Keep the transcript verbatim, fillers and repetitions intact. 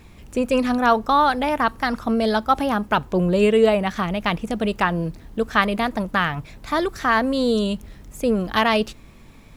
จริงๆทางเราก็ได้รับการคอมเมนต์แล้วก็พยายามปรับปรุงเรื่อยๆนะคะในการที่จะบริการลูกค้าในด้านต่างๆถ้าลูกค้ามีสิ่งอะไร